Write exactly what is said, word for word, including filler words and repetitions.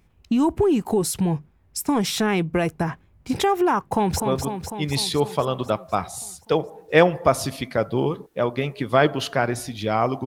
He opened e go small. Sun shine brighter. The traveler comes, comes, comes, comes, iniciou comes, falando comes, da paz. Então, é um pacificador, é alguém que vai buscar esse diálogo.